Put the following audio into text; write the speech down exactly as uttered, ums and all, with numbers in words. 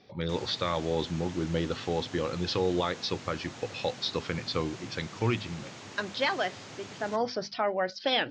I mean, a little Star Wars mug with May the Force be on it, and this all lights up as you put hot stuff in it, so it's encouraging me. I'm jealous because I'm also a Star Wars fan.